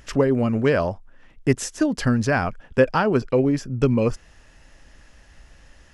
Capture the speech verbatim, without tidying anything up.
which way one will, it still turns out that I was always the most